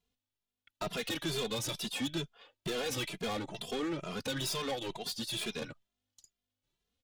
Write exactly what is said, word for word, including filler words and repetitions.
Après quelques heures d'incertitude, Pérez récupéra le contrôle, rétablissant l'ordre constitutionnel.